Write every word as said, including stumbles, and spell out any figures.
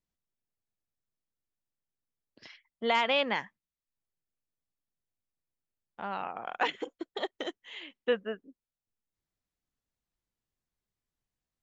La arena. Ah. Entonces,